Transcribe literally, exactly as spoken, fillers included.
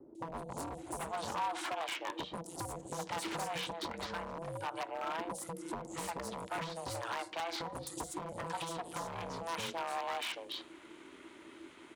was all foolishness. That foolishness excited public mind, affects persons in high places, and touches upon international relations.